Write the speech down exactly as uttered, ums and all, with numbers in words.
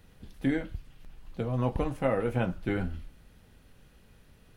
Du, det var noen fæle fant du.